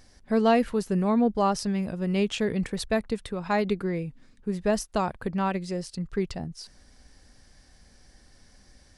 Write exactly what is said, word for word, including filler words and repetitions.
Her life was the normal blossoming of a nature introspective to a high degree, whose best thought could not exist in pretense.